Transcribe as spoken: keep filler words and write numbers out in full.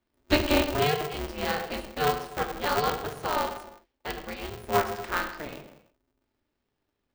The Gateway of India is built from yellow basalt and reinforced concrete.